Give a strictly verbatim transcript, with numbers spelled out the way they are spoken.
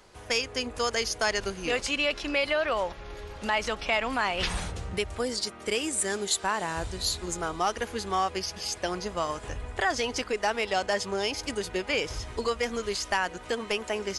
feito em toda a história do Rio? Eu diria que melhorou, mas eu quero mais. Depois de três anos parados, os mamógrafos móveis estão de volta. Pra gente cuidar melhor das mães e dos bebês. O governo do estado também está investindo